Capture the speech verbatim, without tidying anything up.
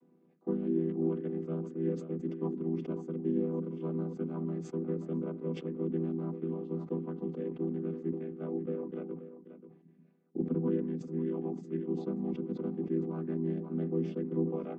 Jej organizacji Estetyków Društva Srbije održana sedamnaestog decembra prošle godine na Filozofskom fakultetu Univerziteta u Beogradu. U prvoj emisiji ovog ciklusa možete pratiti izlaganje Nebojše Grubora.